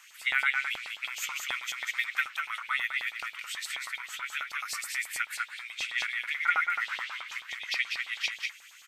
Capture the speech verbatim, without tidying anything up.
Asistenza domiciliare